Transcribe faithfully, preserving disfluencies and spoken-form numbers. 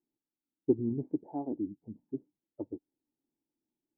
The municipality consists of a